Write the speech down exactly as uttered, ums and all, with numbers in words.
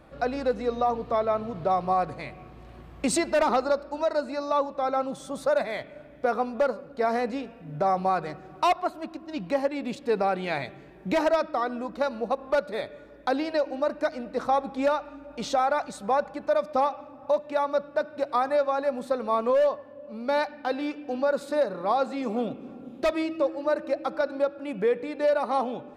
अली रज़ी अल्लाह ताला अन्हु दामाद हैं, इसी तरह हज़रत उमर रज़ी अल्लाह ताला अन्हु ससुर हैं, पैगंबर क्या हैं जी, दामाद हैं। आपस में कितनी गहरी रिश्तेदारियां हैं, गहरा ताल्लुक है, मोहब्बत है। अली ने उमर का इंतखाब किया, इशारा इस बात की तरफ था और क़यामत तक के आने वाले मुसलमानों, मैं अली उमर से राज़ी हूँ, तभी तो उमर के अक़द में अपनी बेटी दे रहा हूँ।